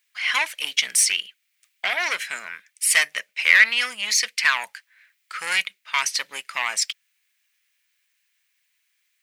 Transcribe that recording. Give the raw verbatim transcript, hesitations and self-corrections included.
Health Agency, all of whom said that perineal use of talc could possibly cause